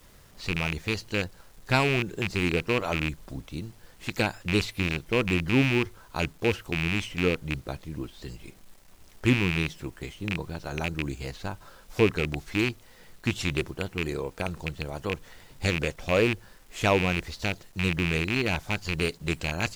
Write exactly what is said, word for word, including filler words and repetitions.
se manifestă ca un înțelegător al lui Putin și ca deschizător de drumuri al postcomuniștilor din Partidul Stângii. Primul ministru creștin-democrat al landului Hesa, Volker Bouffier, cât și deputatul european conservator Herbert Reul și-au manifestat nedumerirea față de declarații